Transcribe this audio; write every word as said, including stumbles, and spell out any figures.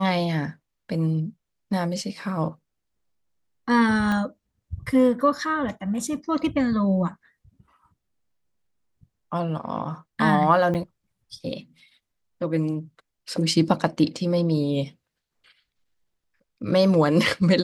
ไงอ่ะเป็นน้ำไม่ใช่ข้าวอ่าคือก็ข้าวแหละแต่ไม่ใช่พวกที่เป็นโลอ่ะอ๋อเหรออ๋อเราอ่านึกโอเคเราเป็นซูชิปกติที่ไม่มีไม่ม้วนไม่